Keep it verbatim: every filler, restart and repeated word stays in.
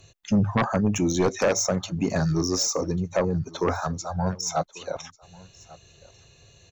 اینها همه جزئیاتی هستند که بی اندازه ساده میتوان به طور همزمان ثبت کرد.